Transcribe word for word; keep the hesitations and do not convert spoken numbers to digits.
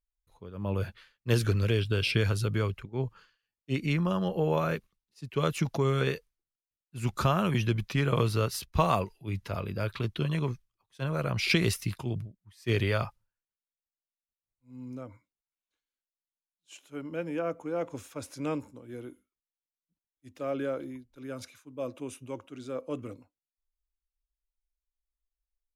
da malo je nezgodno reći da je Šeha zabio autogol. I imamo ovaj situaciju koju je Zukanović debitirao za Spal u Italiji. Dakle, to je njegov, ako se ne varam, šesti klub u seriji A. Da. Što je meni jako, jako fascinantno, jer Italija i italijanski fudbal, to su doktori za odbranu.